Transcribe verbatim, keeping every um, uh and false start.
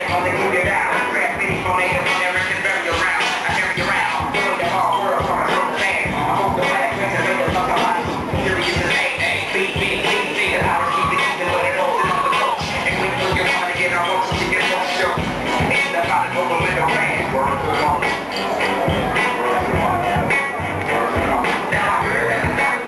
On the keep it down, grab mini tornadoes on every can bury you around. I carry you around, doing the whole world on a little fan. I hope the black men are making up a lot. Serious as A, A, B, B, C, C. The house keep it keeping when it goes in on the coach. And when you get one again, I want you to get one show. It's about an open window man. Word to one.